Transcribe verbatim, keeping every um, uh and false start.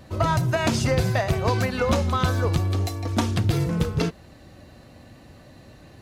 bá fẹ́ ṣe bẹ́ẹ̀ omi ló máa lò.